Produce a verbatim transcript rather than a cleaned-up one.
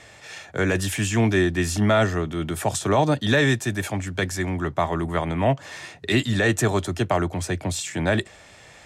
euh, la diffusion des, des images de, de force de l'ordre. Il avait été défendu bec et ongles par le gouvernement et il a été retoqué par le Conseil constitutionnel.